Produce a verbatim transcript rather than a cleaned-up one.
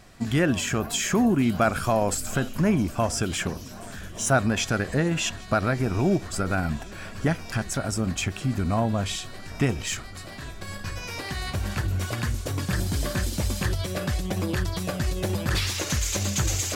گل شد شوری برخاست فتنه‌ای حاصل شد. سرنشتر عشق بر رگ روح زدند، یک قطره از آن چکید و نامش دل شد.